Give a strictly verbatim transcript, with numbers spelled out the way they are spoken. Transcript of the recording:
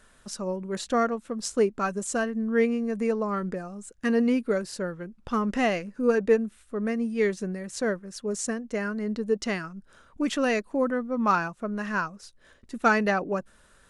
household were startled from sleep by the sudden ringing of the alarm bells, and a Negro servant, Pompey, who had been for many years in their service, was sent down into the town, which lay a quarter of a mile from the house, to find out what